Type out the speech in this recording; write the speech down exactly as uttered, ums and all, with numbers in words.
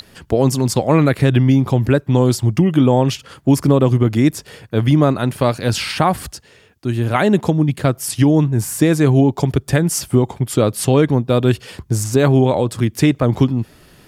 bei uns in unserer Online-Academy ein komplett neues Modul gelauncht, wo es genau darüber geht, wie man einfach es schafft, durch reine Kommunikation eine sehr, sehr hohe Kompetenzwirkung zu erzeugen und dadurch eine sehr hohe Autorität beim Kunden